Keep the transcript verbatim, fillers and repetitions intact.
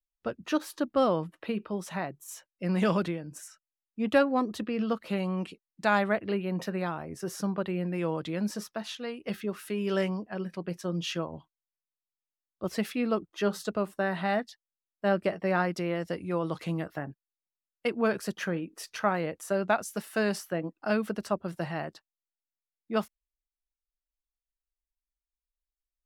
but just above people's heads in the audience. You don't want to be looking directly into the eyes of somebody in the audience, especially if you're feeling a little bit unsure. But if you look just above their head, they'll get the idea that you're looking at them. It works a treat. Try it. So that's the first thing, over the top of the head. Your